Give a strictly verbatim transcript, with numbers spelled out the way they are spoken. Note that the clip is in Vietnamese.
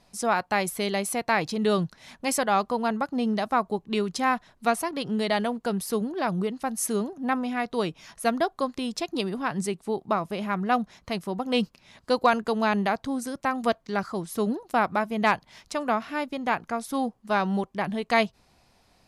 dọa tài xế lái xe tải trên đường. Ngay sau đó, Công an Bắc Ninh đã vào cuộc điều tra và xác định người đàn ông cầm súng là Nguyễn Văn Sướng, năm mươi hai tuổi, giám đốc công ty trách nhiệm hữu hạn dịch vụ bảo vệ Hàm Long, thành phố Bắc Ninh. Cơ quan công an đã thu giữ tang vật là khẩu súng và ba viên đạn, trong đó hai viên đạn cao su và một đạn hơi cay.